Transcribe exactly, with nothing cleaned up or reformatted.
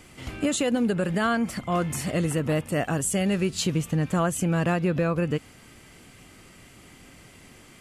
Još jednom dobar dan od Elizabete Arsenević. Vi ste na talasima Radio Beograda.